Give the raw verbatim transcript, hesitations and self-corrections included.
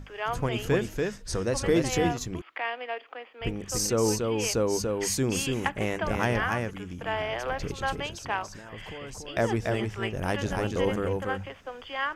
twenty-fifth? So that's crazy, crazy to me. So, so, so, so soon, soon. And I have, I have really expectations. Of course, everything, everything that I just went over, over